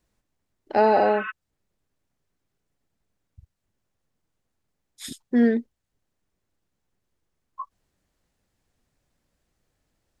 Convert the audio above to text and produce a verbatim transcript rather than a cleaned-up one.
اه اه. امم.